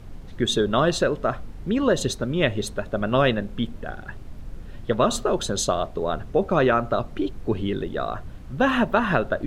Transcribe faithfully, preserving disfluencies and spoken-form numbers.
kysyy naiselta, millaisista miehistä tämä nainen pitää. Ja vastauksen saatuaan Pokaja antaa pikkuhiljaa, vähän vähältä